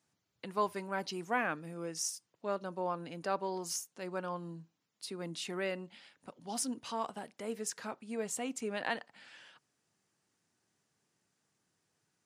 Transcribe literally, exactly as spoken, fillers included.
involving Rajiv Ram, who was world number one in doubles. They went on to win Turin, but wasn't part of that Davis Cup U S A team. And, and